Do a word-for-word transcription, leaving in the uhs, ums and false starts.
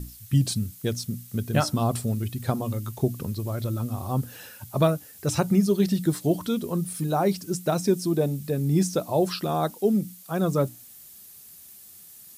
bieten, jetzt mit dem ja. Smartphone durch die Kamera geguckt und so weiter, langer Arm. Aber das hat nie so richtig gefruchtet und vielleicht ist das jetzt so der, der nächste Aufschlag, um einerseits